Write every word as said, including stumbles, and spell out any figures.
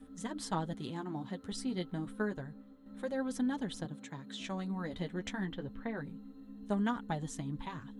Zeb saw that the animal had proceeded no further, for there was another set of tracks showing where it had returned to the prairie, though not by the same path.